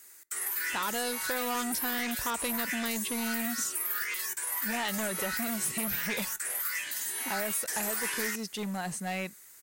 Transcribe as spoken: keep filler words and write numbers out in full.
thought of for a long time popping up in my dreams. Yeah, no, definitely same here. I was I had the craziest dream last night.